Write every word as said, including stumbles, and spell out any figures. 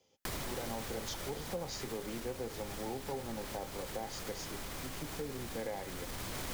Durant el transcurs de la seva vida desenvolupa una notable tasca científica i literària.